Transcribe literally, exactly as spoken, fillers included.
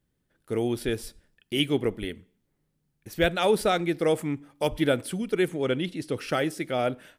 Großes Ego-Problem. Es werden Aussagen getroffen, ob die dann zutreffen oder nicht, ist doch scheißegal.